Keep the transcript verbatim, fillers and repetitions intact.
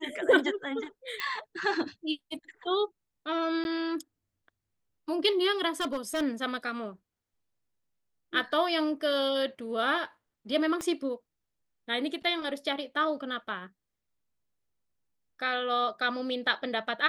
lanjut lanjut. Itu um, mungkin dia ngerasa bosan sama kamu. Atau yang kedua, dia memang sibuk. Nah, ini kita yang harus cari tahu kenapa. Kalau kamu minta pendapat